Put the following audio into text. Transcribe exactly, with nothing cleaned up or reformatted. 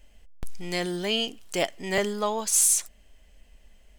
Nelly de Nelos